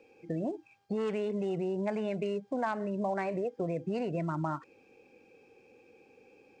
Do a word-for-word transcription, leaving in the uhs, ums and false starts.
ဆိုရင်ရေဘေးလေဘေးငလျင်ဘေးဆူနာမီမုန်တိုင်းဘေးဆိုတဲ့ဘေးတွေထဲမှာမှ